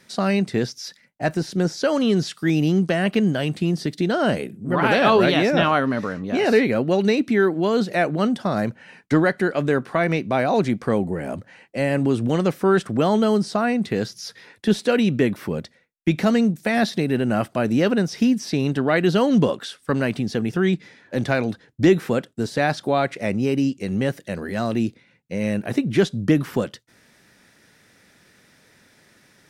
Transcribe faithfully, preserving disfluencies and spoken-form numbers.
scientists at the Smithsonian screening back in nineteen sixty-nine. Remember right. that, oh, right? yes. Yeah. Now I remember him, yes. Yeah, there you go. Well, Napier was at one time director of their primate biology program and was one of the first well-known scientists to study Bigfoot, becoming fascinated enough by the evidence he'd seen to write his own books from nineteen seventy-three entitled Bigfoot, the Sasquatch and Yeti in Myth and Reality, and I think just Bigfoot.